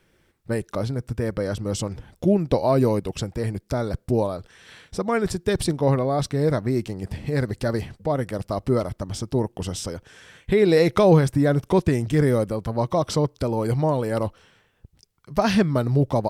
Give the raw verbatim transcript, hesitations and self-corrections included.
veikkaisin, että T P S myös on kuntoajoituksen tehnyt tälle puolelle. Sä mainitsit Tepsin kohdalla äsken eräviikingit. Ervi kävi pari kertaa pyörähtämässä Turkkusessa ja heille ei kauheasti jäänyt kotiin kirjoiteltavaa, kaksi ottelua ja maaliero vähemmän mukava